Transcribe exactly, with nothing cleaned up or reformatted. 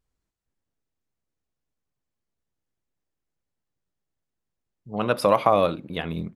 وانا بصراحة يعني